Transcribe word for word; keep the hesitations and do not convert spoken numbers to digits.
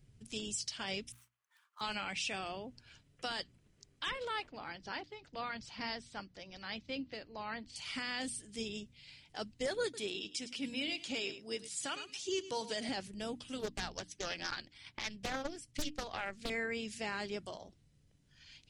these types on our show, but I like Lawrence. I think Lawrence has something, and I think that Lawrence has the ability to communicate with some people that have no clue about what's going on, and those people are very valuable.